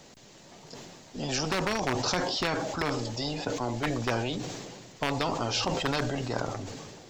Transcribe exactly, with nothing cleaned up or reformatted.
Il joue d'abord au Trachia Plovdiv en Bulgarie pendant un championnat bulgare.